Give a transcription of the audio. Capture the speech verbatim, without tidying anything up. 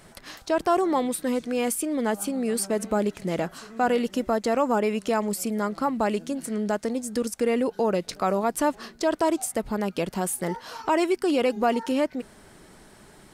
Ճարտարում ամուսնու հետ միասին մնացին մյուս վեց բալիկները։ Վառելիքի պատճառով Արևիկի ամուսինն անգամ բալիկին ծննդատնից դուրս գրելու օրը չկարողացավ ճարտարից Ստեփանակերտ հասնել։ Արևիկը երեք բալիկի հետ